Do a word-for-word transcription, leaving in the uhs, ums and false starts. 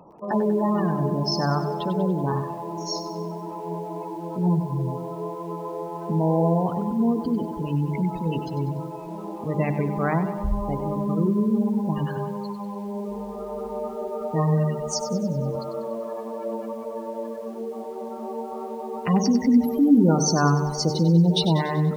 Allow yourself to relax, one, more and more deeply and completely with every breath that you breathe out. That's good. As you can feel yourself sitting in the chair